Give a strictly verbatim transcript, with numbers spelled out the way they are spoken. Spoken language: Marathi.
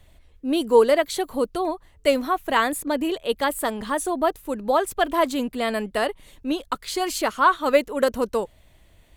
मी गोलरक्षक होतो तेव्हा फ्रान्समधील एका संघासोबत फुटबॉल स्पर्धा जिंकल्यानंतर मी अक्षरशः हवेत उडत होतो.